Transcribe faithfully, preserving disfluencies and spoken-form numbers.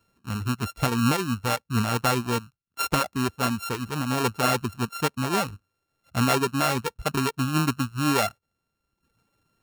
And he was telling me that, you know, they would start the F one season and all the drivers would sit in the room. And they would know that probably at the end of the year,